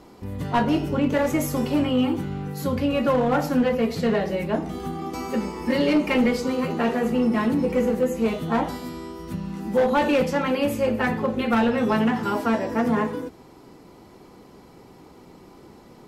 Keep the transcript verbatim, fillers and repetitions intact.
अभी पूरी तरह से सूखे नहीं है, सूखेंगे तो और सुंदर टेक्सचर आ जाएगा। तो brilliant conditioning that has been done because of this hair pack. बहुत ही अच्छा। मैंने इस हेयर पैक को अपने बालों में वन एंड हाफ आवर रखा। मैं